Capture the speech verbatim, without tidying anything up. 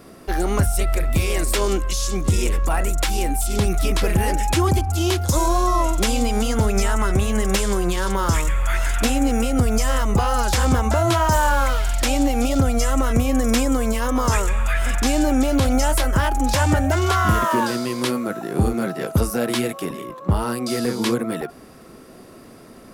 Ғыма секірген, соның ішінде бар екен сенің кемпірін. Йодик дейді, о мені мен ойнама, мені мен ойнама, мені мен ойнам, бала жаман бала. Мені мен ойнама, мені мен ойнама, мені мен ойнасан артын жамандама. Еркелемем өмірде, өмірде қыздар еркелейді, маған келіп өрмелеп.